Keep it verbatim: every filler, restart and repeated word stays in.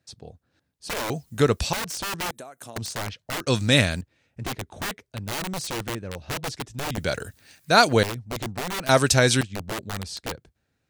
So go to podsurvey.com slash art of man and take a quick anonymous survey that will help us get to know you better. That way, we can bring on advertisers you won't want to skip.